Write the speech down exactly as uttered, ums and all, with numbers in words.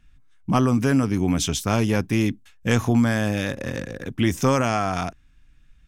Μάλλον δεν οδηγούμε σωστά, γιατί έχουμε πληθώρα